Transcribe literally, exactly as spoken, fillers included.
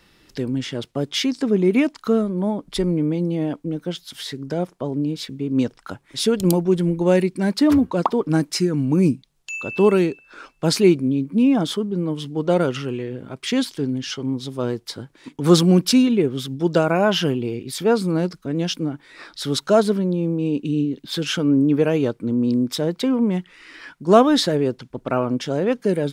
Мы сейчас подсчитывали редко, но, тем не менее, мне кажется, всегда вполне себе метко. Сегодня мы будем говорить на тему, на темы, которые последние дни особенно взбудоражили общественность, что называется, возмутили, взбудоражили. И связано это, конечно, с высказываниями и совершенно невероятными инициативами главы Совета по правам человека и